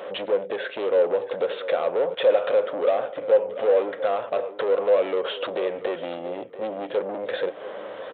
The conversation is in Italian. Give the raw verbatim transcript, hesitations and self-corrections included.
giganteschi robot da scavo, c'è la creatura tipo avvolta attorno allo studente di, di Witherbloom che se